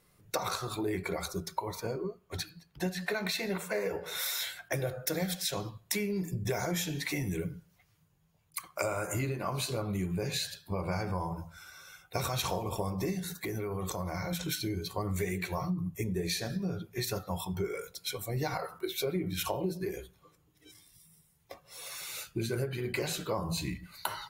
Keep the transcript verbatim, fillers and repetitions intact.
tachtig leerkrachten tekort hebben. Dat is krankzinnig veel. En dat treft zo'n tienduizend kinderen. Uh, hier in Amsterdam Nieuw-West, waar wij wonen. Daar gaan scholen gewoon dicht. Kinderen worden gewoon naar huis gestuurd. Gewoon een week lang. In december is dat nog gebeurd. Zo van, ja, sorry, de school is dicht. Dus dan heb je de kerstvakantie.